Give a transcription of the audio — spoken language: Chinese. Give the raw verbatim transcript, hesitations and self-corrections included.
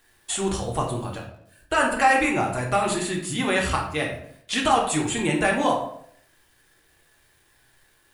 梳头发综合症。但该病啊，在当时是极为罕见，直到九十年代末。